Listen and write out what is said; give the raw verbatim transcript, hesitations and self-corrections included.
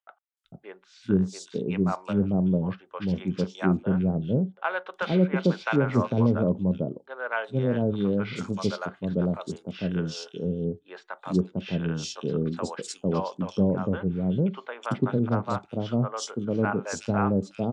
Więc, więc nie mamy, nie mamy możliwości, możliwości jej wymiany, ale to też, ale to jakby też zależy, od, zależy modelu. od modelu. Generalnie, Generalnie w wyższych modelach, modelach jest ta pamięć, jest ta pamięć, jest ta pamięć w całości do, do, wymiany. I tutaj ważna I tutaj sprawa, technologia zaleca